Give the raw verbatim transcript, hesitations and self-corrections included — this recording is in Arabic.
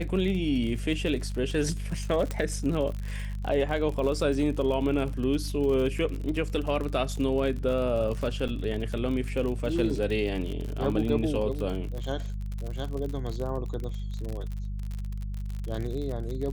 يكون ليه فيشل اكسبريشنز فهو تحس ان هو اي حاجه وخلاص عايزين يطلعوا منها فلوس. وشفت الحوار بتاع سنو وايت ده فشل يعني، خلاهم يفشلوا فشل ذريع يعني، عمالين يصوتوا يعني. مش عارف مش عارف بجد هم ازاي عملوا كده في سنو وايت. يعني ايه يعني ايه جابوا